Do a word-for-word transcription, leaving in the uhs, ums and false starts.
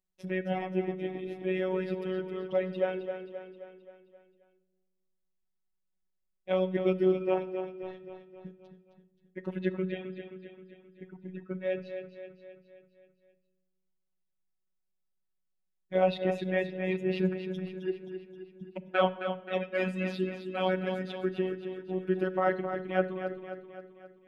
É o editor do Indiana. É o amigo do me confundi com o Ned. Me confundi com o Ned. Eu acho que esse Ned não existe. Não, não, ele não existe. Não, ele não existe porque o Peter Parker não é criador.